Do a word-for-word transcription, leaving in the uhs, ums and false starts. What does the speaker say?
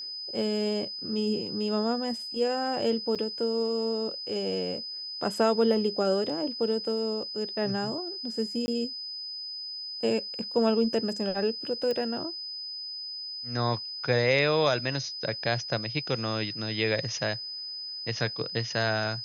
Eh, mi, mi mamá me hacía el poroto eh, pasado por la licuadora, el poroto Ujú. granado. No sé si eh, es como algo internacional el poroto granado. No creo, al menos acá hasta México no, no llega esa, esa, co- esa